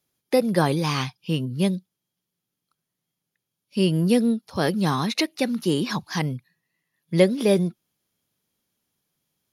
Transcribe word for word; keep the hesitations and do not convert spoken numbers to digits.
tên gọi là hiền nhân. Hiền nhân thuở nhỏ rất chăm chỉ học hành, lớn lên